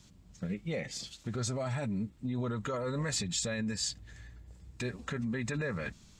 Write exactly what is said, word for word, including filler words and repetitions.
Yes, because if I hadn't, you would have got a message saying this couldn't be delivered.